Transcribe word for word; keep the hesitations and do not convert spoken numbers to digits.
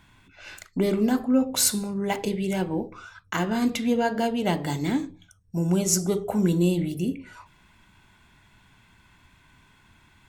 Lwe lunaku lw'okusumulula ebirabo abantu bye bagabiragana mu mwezi gw'ekkumi n'ebiri